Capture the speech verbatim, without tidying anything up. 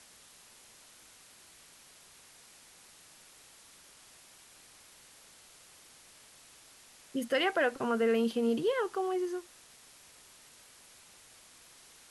Historia, pero como de la ingeniería, ¿o cómo es eso?